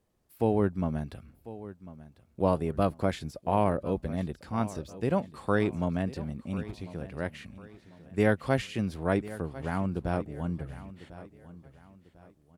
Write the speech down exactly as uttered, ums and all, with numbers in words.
forward momentum. Forward momentum. While the above questions are open-ended concepts, they don't create momentum in any particular direction. They are questions ripe for roundabout wondering.